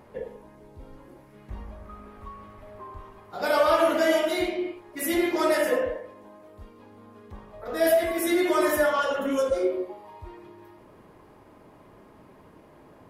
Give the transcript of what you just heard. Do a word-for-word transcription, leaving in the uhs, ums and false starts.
अगर आवाज उठ गई होगी किसी भी कोने से, प्रदेश के किसी भी कोने से आवाज उठी होती